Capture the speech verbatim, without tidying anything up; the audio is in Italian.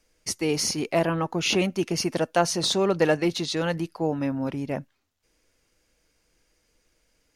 stessi erano coscienti che si trattasse solo della decisione di come morire.